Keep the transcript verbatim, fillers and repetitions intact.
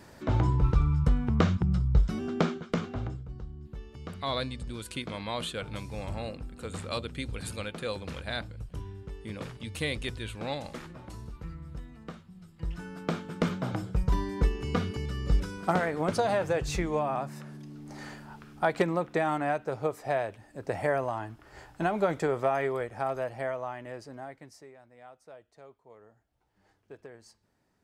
All I need to do is keep my mouth shut and I'm going home, because it's other people that's going to tell them what happened. You know, you can't get this wrong. All right, once I have that shoe off, I can look down at the hoof head, at the hairline, and I'm going to evaluate how that hairline is, and I can see on the outside toe quarter that there's